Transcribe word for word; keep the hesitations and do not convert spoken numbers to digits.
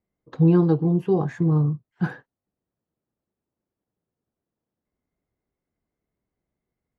同样的工作是吗？